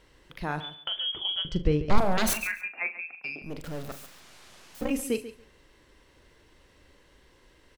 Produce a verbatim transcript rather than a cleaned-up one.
car to be medical. Please seek